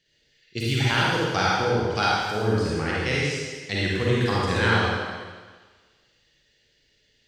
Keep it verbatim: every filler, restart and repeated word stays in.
If you have a platform or platforms in my case, and you're putting content out,